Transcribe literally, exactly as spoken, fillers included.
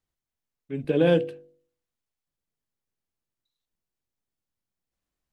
من ثلاثة.